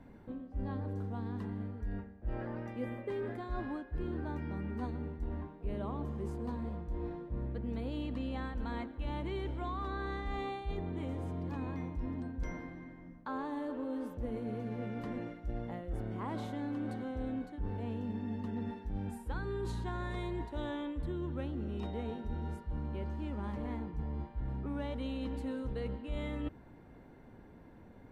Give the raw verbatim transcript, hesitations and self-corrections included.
I've cried. You think I would give up on love, get off this line, but maybe I might get it right this time. I was there as passion turned to pain, sunshine turned to rainy days, yet here I am, ready to begin.